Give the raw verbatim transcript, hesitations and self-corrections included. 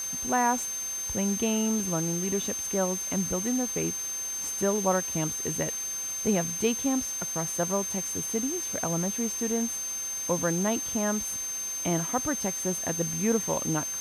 blast, playing games, learning leadership skills, and building their faith, Stillwater Camps is it. They have day camps across several Texas cities for elementary students, overnight camps, and Harper, Texas at the beautiful Nut